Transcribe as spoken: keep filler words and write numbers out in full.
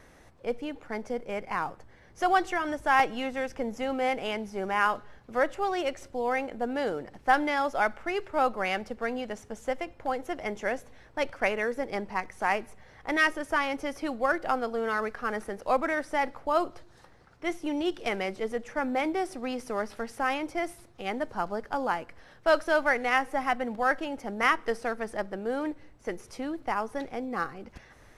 if you printed it out. So once you're on the site, users can zoom in and zoom out, virtually exploring the moon. Thumbnails are pre-programmed to bring you the specific points of interest, like craters and impact sites. A NASA scientist who worked on the Lunar Reconnaissance Orbiter said, quote, "This unique image is a tremendous resource for scientists and the public alike." Folks over at NASA have been working to map the surface of the moon since two thousand nine.